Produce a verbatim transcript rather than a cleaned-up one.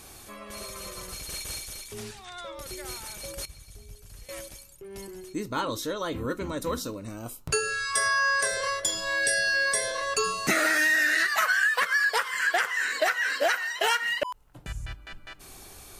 These battles sure like ripping my torso in half.